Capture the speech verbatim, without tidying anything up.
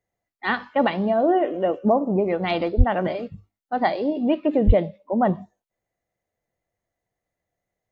Đó, các bạn nhớ được bốn dữ liệu này để chúng ta có thể có thể viết cái chương trình của mình.